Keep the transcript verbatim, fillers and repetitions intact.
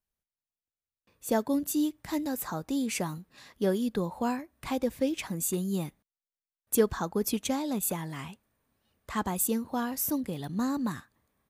小公鸡看到草地上有一朵花开得非常鲜艳，就跑过去摘了下来。它把鲜花送给了妈妈，